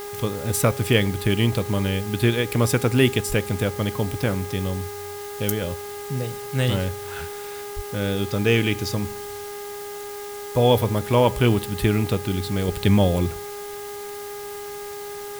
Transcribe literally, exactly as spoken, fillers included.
För en certifiering betyder ju inte att man är... Betyder, kan man sätta ett likhetstecken till att man är kompetent inom det vi gör? Nej. Nej. Nej. Eh, utan det är ju lite som... Bara för att man klarar provet så betyder det inte att du liksom är optimal.